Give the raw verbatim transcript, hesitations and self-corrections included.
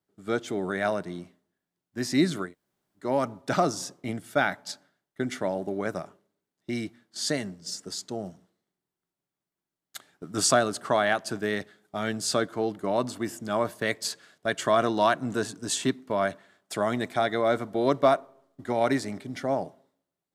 virtual reality, this is real. God does, in fact, control the weather. He sends the storm. The sailors cry out to their own so-called gods with no effect. They try to lighten the, the ship by throwing the cargo overboard, but God is in control.